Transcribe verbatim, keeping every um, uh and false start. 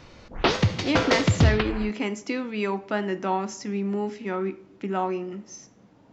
If necessary, you can still reopen the doors to remove your belongings.